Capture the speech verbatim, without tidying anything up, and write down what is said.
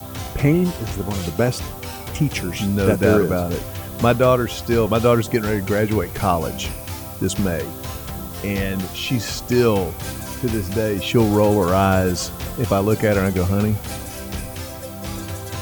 Pain is one of the best teachers no that doubt there is. About it. My daughter's still, my daughter's getting ready to graduate college this May. And she's still, to this day, she'll roll her eyes if I look at her and I go, honey,